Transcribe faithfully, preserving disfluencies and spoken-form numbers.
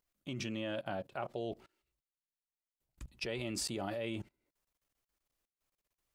engineer at Apple, J N C I A.